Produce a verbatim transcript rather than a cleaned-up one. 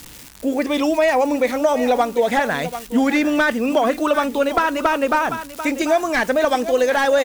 กูก็จะไปรู้ไหมอะว่ามึงไปข้างนอกมึงระวังตัวแค่ไหนอยู่ดีมึงมาถึงมึงบอกให้กูระวังตัวในบ้านในบ้านในบ้านจริงๆแล้วมึงอาจจะไม่ระวังตัวเลยก็ได้เว้ย